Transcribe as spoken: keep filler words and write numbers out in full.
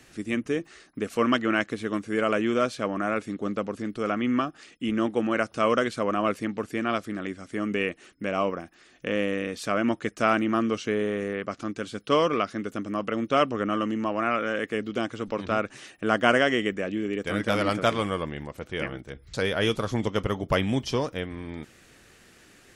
eficiente, de forma que una vez que se concediera la ayuda se abonara el cincuenta por ciento de la misma y no como era hasta ahora, que se abonaba el cien por ciento a la finalización de, de la obra. Eh, sabemos que está animándose bastante el sector, la gente está empezando a preguntar, porque no es lo mismo abonar, eh, que tú tengas que soportar uh-huh. la carga que que te ayude directamente. Tener que adelantarlo no es lo mismo, efectivamente. Sí. O sea, hay otro asunto que preocupa y mucho. En...